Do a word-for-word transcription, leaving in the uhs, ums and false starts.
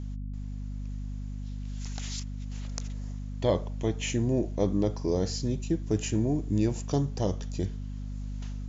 так почему одноклассники почему не вконтакте